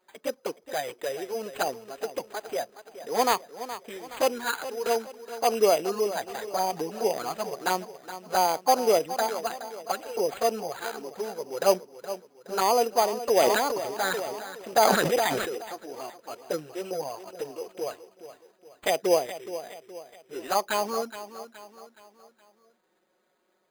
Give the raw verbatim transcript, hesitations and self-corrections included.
tiếp tục cày cấy vun trồng và tiếp tục phát triển, đúng không nào? Thì xuân hạ thu đông, con người luôn luôn phải trải qua bốn mùa của nó trong một năm, và con người chúng ta cũng vậy, có những mùa xuân, mùa hạ, mùa thu và mùa đông. Nó liên quan đến tuổi tác của chúng ta, chúng ta phải biết hành xử cho phù hợp ở từng cái mùa, ở từng độ tuổi. Trẻ tuổi rủi ro cao hơn,